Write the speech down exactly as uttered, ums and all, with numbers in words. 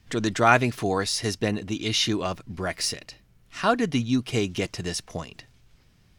The driving force has been the issue of Brexit. How did the U K get to this point?